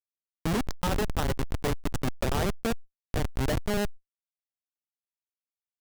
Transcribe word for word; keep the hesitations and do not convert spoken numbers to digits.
Alle beide sind breite und längere